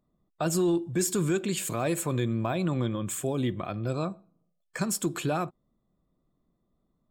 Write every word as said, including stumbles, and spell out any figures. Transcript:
Also bist du wirklich frei von den Meinungen und Vorlieben anderer? Kannst du klar